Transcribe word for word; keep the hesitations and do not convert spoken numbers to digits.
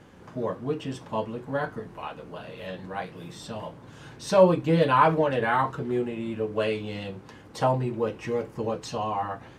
report, which is public record, by the way, and rightly so. So again, I wanted our community to weigh in, tell me what your thoughts are,